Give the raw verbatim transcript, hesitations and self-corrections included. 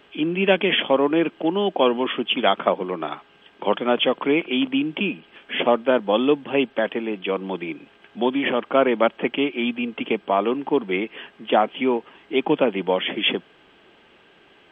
ইন্দিরাকে স্মরণের কোনো কর্মসূচি রাখা হলো না। ঘটনাচক্রে এই দিনটি সর্দার বল্লভভাই প্যাটেলের জন্মদিন। মোদী সরকার এবার থেকে এই দিনটিকে পালন করবে জাতীয় একতা দিবস হিসেবে।